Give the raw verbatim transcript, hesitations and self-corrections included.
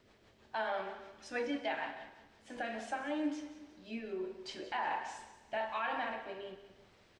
Um, so I did that. Since I've assigned u to x, that automatically means